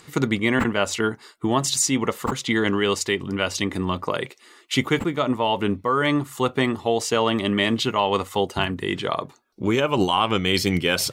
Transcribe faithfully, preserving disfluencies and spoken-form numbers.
For the beginner investor who wants to see what a first year in real estate investing can look like, she quickly got involved in burring, flipping, wholesaling, and managed it all with a full-time day job. We have a lot of amazing guests